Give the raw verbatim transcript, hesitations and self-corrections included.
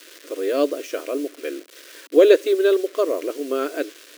في الرياض الشهر المقبل، والتي من المقرر لهما أن